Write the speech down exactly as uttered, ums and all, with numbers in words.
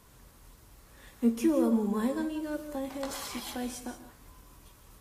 今日はもう前髪が大変失敗した。